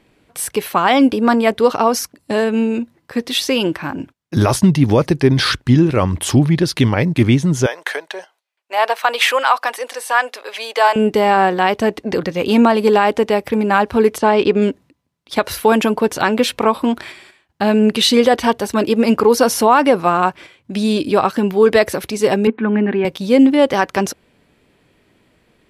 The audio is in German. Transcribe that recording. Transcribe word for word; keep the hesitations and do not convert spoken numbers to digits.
gefallen, die man ja durchaus ähm, kritisch sehen kann. Lassen die Worte denn Spielraum zu, wie das gemeint gewesen sein könnte? Ja, da fand ich schon auch ganz interessant, wie dann der Leiter oder der ehemalige Leiter der Kriminalpolizei eben, ich habe es vorhin schon kurz angesprochen, ähm, geschildert hat, dass man eben in großer Sorge war, wie Joachim Wohlbergs auf diese Ermittlungen reagieren wird. Er hat ganz